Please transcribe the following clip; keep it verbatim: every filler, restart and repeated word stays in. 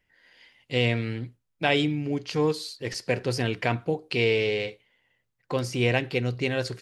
Em, hay muchos expertos en el campo que consideran que no tiene la